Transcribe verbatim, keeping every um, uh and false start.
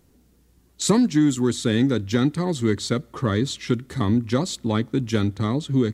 Some Jews were saying that Gentiles who accept Christ should come just like the Gentiles who